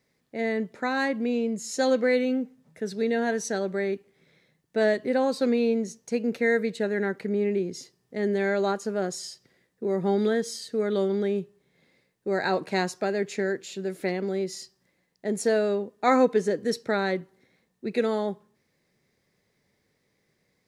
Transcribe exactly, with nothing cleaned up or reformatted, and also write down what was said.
And pride means celebrating, because we know how to celebrate. But it also means taking care of each other in our communities. And there are lots of us who are homeless, who are lonely, who are outcast by their church or their families. And so our hope is that this Pride, we can all